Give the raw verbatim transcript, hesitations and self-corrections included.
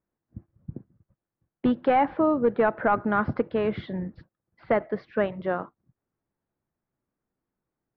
"Be careful with your prognostications," said the stranger.